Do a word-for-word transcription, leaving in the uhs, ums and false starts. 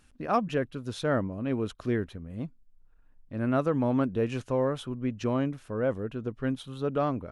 The object of the ceremony was clear to me. In another moment Dejothoros would be joined forever to the Prince of Zodonga.